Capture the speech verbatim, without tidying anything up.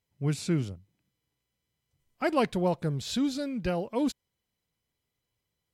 with Susan. I'd like to welcome Susan Del Oso.